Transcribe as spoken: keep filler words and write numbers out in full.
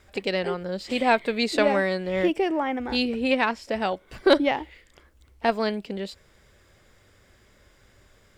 to get in on this. He'd have to be somewhere yeah, in there. He could line them up. He he has to help. Yeah. Evelyn can just